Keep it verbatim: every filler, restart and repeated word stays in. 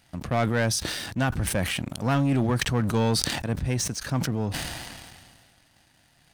on progress, not perfection, allowing you to work toward goals at a pace that's comfortable